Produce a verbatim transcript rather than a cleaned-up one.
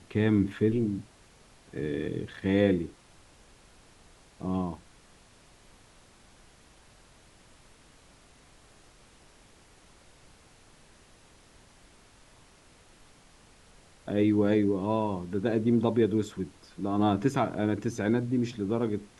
كام فيلم آه خيالي. اه. ايوه ايوه اه، ده ده قديم، ده ابيض واسود. لا انا تسعة، انا التسعينات دي مش لدرجة